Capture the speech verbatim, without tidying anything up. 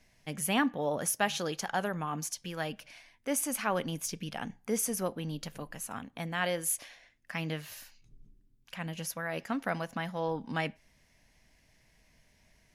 example, especially to other moms, to be like, this is how it needs to be done. This is what we need to focus on. And that is kind of, kind of just where I come from with my whole, my